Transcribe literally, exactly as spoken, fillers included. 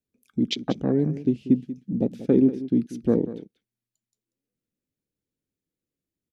which apparently he did but failed to explode.